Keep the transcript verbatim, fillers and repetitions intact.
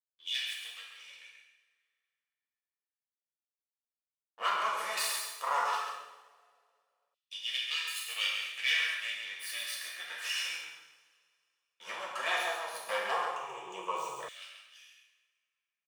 Ему грозилось далекое невозвращение.